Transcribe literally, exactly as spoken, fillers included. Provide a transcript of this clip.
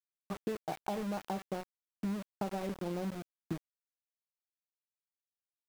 à Alma Ata, qui travaille dans l'industrie.